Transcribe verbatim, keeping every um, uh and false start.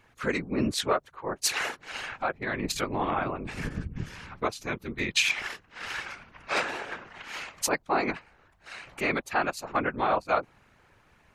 pretty windswept courts out here in eastern Long Island, West Hampton Beach. It's like playing a game of tennis a hundred miles out